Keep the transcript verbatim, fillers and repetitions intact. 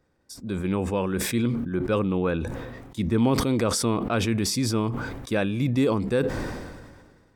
de venir voir le film Le Père Noël, qui démontre un garçon âgé de six ans qui a l'idée en tête